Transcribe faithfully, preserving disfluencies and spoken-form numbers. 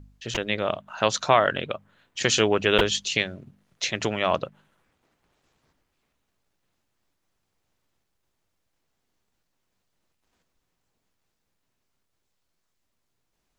就是那个 health care 那个，确实我觉得是挺挺重要的。